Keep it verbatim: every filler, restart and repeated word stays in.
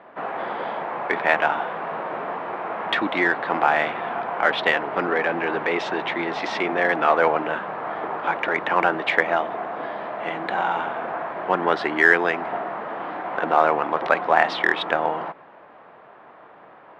We've had uh, two deer come by our stand, one right under the base of the tree as you've seen there, and the other one uh, walked right down on the trail. And uh, one was a yearling, and the other one looked like last year's doe.